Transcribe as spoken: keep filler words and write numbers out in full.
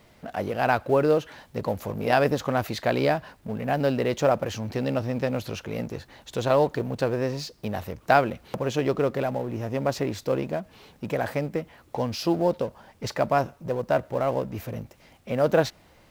a llegar a acuerdos de conformidad a veces con la Fiscalía, vulnerando el derecho a la presunción de inocencia de nuestros clientes. Esto es algo que muchas veces es inaceptable. Por eso yo creo que la movilización va a ser histórica y que la gente con su voto es capaz de votar por algo diferente. En otras